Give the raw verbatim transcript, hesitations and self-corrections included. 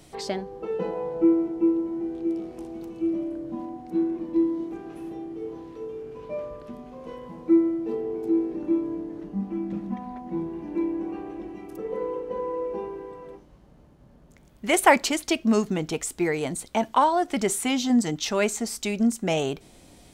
Action. This artistic movement experience and all of the decisions and choices students made